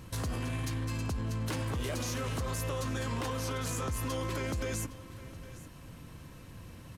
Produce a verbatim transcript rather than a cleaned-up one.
Якщо просто не можеш заснути десь